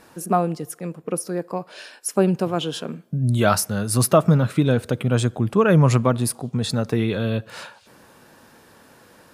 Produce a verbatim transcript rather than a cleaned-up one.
z małym dzieckiem, po prostu jako swoim towarzyszem. Jasne. Zostawmy na chwilę w takim razie kulturę i może bardziej skupmy się na tej